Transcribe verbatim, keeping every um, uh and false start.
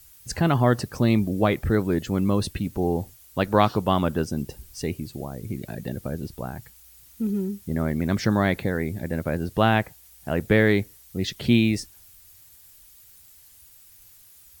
it's kind of hard to claim white privilege when most people, like Barack Obama, doesn't say he's white. He identifies as black. Mm-hmm. You know what I mean? I'm sure Mariah Carey identifies as black. Halle Berry, Alicia Keys.